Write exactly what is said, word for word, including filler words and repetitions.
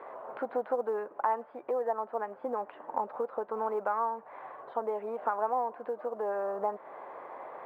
tout autour de Annecy et aux alentours d'Annecy, donc entre autres Thonon-les-Bains, Chambéry, enfin vraiment tout autour de, d'Annecy.